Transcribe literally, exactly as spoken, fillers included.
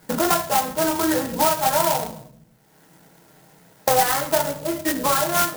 تقولك تعمل كل اسبوع كمان، يعني انت بتقيس اسبوعيا